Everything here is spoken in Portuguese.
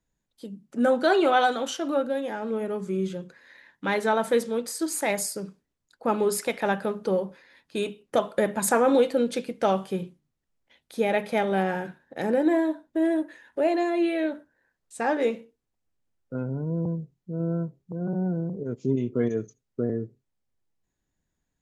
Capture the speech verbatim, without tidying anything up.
que não ganhou, ela não chegou a ganhar no Eurovision, mas ela fez muito sucesso com a música que ela cantou, que to- eh, passava muito no TikTok, que era aquela "Anana, ah, When are you?", sabe? Ah, ah, ah, eu sim, conheço, conheço.